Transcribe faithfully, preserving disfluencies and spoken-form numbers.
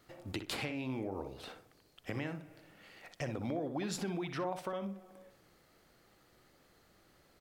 decaying world. Amen? And the more wisdom we draw from,